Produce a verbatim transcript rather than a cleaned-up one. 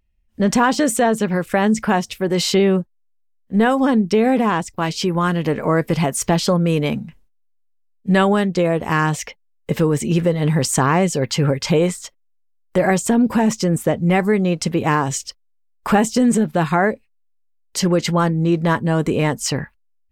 Natasha says of her friend's quest for the shoe, no one dared ask why she wanted it or if it had special meaning. No one dared ask if it was even in her size or to her taste. There are some questions that never need to be asked, questions of the heart to which one need not know the answer.